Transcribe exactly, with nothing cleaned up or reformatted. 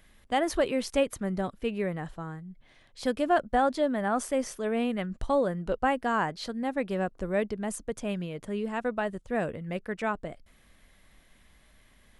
That is what your statesmen don't figure enough on. She'll give up Belgium and Alsace-Lorraine and Poland, but by God, she'll never give up the road to Mesopotamia till you have her by the throat and make her drop it.